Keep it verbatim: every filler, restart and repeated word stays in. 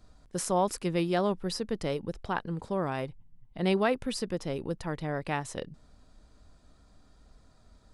The salts give a yellow precipitate with platinum chloride and a white precipitate with tartaric acid.